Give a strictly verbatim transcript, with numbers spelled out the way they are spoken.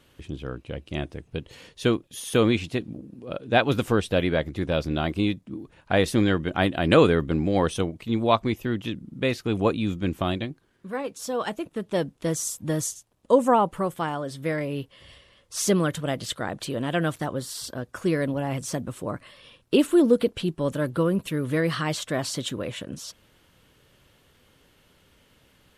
Are gigantic, but so so. Amishi, t- uh, that was the first study back in two thousand nine. Can you? I assume there have been. I, I know there have been more. So can you walk me through just basically what you've been finding? Right. So I think that the this this overall profile is very similar to what I described to you, and I don't know if that was uh, clear in what I had said before. If we look at people that are going through very high stress situations.